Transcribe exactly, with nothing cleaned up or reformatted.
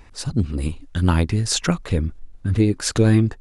Suddenly an idea struck him, and he exclaimed,